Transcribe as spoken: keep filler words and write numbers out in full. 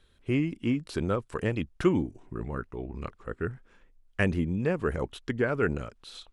"He eats enough for any two," remarked old Nutcracker, "and he never helps to gather nuts."